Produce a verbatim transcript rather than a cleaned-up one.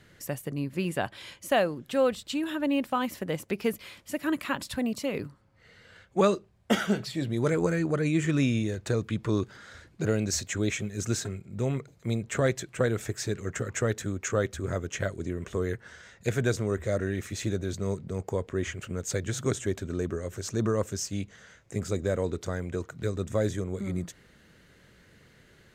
access the new visa. So, George, do you have any advice for this? Because it's a kind of catch twenty-two. Well, excuse me. What I what I what I usually uh, tell people that are in this situation is, listen, don't. I mean, try to try to fix it, or try try to try to have a chat with your employer. If it doesn't work out, or if you see that there's no no cooperation from that side, just go straight to the labor office. Labor office see things like that all the time. They'll they'll advise you on what mm. you need to.